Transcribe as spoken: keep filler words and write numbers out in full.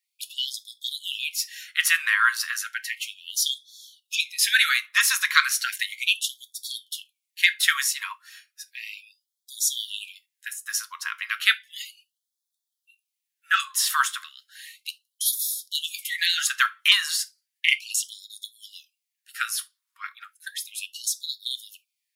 plausible bolognese. It's in there as, as a potential also. So anyway, this is the kind of stuff that you can eat with Camp two. Camp two is, you know, this, this, this is what's happening. Now, Camp one, notes, first of all, if you acknowledge that there is a possibility that we're alone, because, well, you know, of course, there's a possibility of